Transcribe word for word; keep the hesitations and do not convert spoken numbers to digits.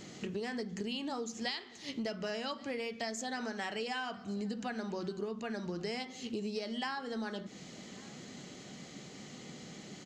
இருப்பீங்க. அந்த க்ரீன் ஹவுஸில் இந்த பயோ ப்ரெடேட்டர்ஸை நம்ம நிறையா இது பண்ணும்போது க்ரோ பண்ணும்போது இது எல்லா விதமான